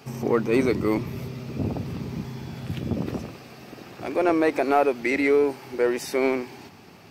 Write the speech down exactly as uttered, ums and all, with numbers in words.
four days ago. I'm gonna make another video very soon